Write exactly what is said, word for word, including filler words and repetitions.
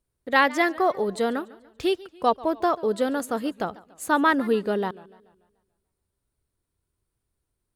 ରାଜାଙ୍କ ଓଜନ ଠିକ୍ କପୋତ ଓଜନ ସହିତ ସମାନ ହୋଇଗଲା ।